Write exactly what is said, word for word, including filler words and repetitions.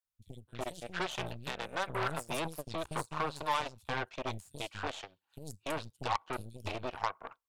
pediatrician and a member of the Institute for Personalized Therapeutic Nutrition. Here's Doctor David Harper.